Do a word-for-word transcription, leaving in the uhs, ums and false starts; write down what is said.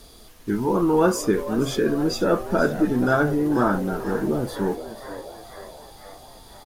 Yvonne Uwase, umusheri mushya wa Padiri Nahimana bari basohokanye.